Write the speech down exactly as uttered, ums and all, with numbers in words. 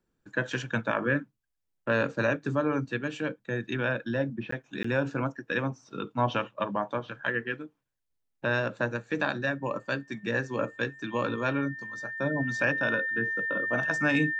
كارت الشاشه كان تعبان. ف- فلعبت فالورانت يا باشا، كانت ايه بقى لاج بشكل، اللي هي الفريمات كانت تقريبا اتناشر اربعتاشر حاجه كده. ف- فتفيت على اللعب وقفلت الجهاز وقفلت الفالورنت ومسحتها، ومن ساعتها لا لسه. ف- فانا حاسس انها ايه،